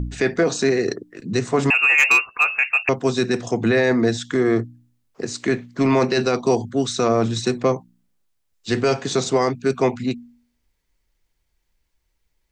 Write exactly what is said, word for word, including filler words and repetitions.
fait peur, c'est des fois je me pas poser des problèmes. Est-ce que est-ce que tout le monde est d'accord pour ça? Je sais pas. J'ai peur que ce soit un peu compliqué.